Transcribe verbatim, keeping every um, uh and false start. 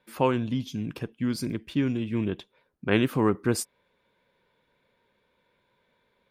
Foreign Legion kept using a pioneer unit, mainly for repression.